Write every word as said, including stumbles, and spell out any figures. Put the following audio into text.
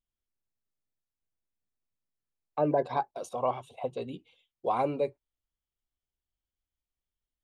عندك حق صراحة في الحتّة دي، وعندك